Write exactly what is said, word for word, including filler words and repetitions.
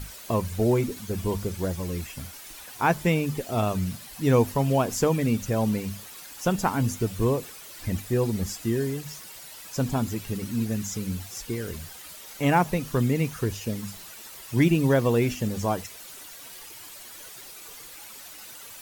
avoid the book of Revelation. I think, um, you know, from what so many tell me, sometimes the book can feel mysterious. Sometimes it can even seem scary. And I think for many Christians, reading Revelation is like